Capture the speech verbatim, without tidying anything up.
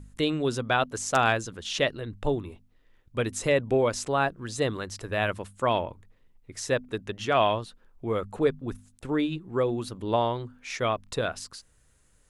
thing was about the size of a Shetland pony, but its head bore a slight resemblance to that of a frog, except that the jaws were equipped with three rows of long, sharp tusks.